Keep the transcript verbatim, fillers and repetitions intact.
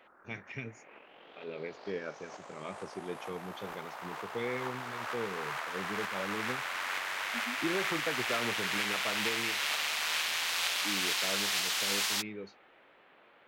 Vacas, a la vez que hacía su trabajo, sí le echó muchas ganas, como que fue un momento muy duro para los dos. Ujú. Y resulta que estábamos en plena pandemia y estábamos en Estados Unidos.